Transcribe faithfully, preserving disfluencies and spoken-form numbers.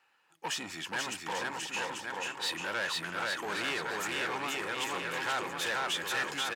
Ο συνηθισμένος πρόδρομος σήμερα σήμερα χωρίει ο μεγάλο τσέχος